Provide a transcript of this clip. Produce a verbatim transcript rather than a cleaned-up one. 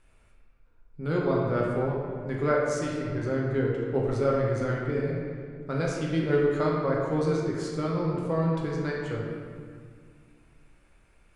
No one, therefore, neglects seeking his own good or preserving his own being, unless he be overcome by causes external and foreign to his nature.